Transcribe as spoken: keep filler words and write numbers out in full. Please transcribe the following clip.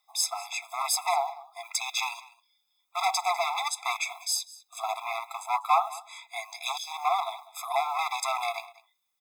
slash Versaville M T G. We'd like to thank our newest patrons, Vladimir Kavorkov and A E Marlin, for already donating.